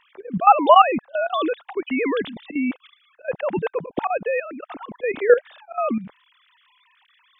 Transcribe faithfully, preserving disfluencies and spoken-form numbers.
Bottom line, uh, on this quickie emergency uh, double dip of a pod day, I'll stay here. Um,